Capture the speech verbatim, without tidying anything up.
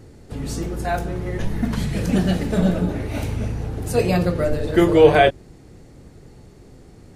Do you see what's happening here? That's what younger brothers are Google for. had